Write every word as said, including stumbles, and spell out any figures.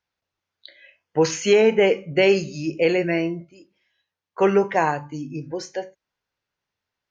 Possiede degli elementi collocati in postazioni